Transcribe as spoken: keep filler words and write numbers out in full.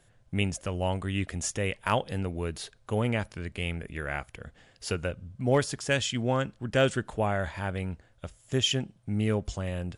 means the longer you can stay out in the woods going after the game that you're after. So the more success you want does require having efficient meal planned